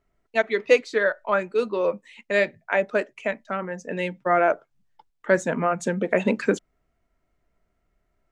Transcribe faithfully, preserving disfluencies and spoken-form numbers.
up your picture on Google, and I put Kent Thomas, and they brought up President Monson, but I think because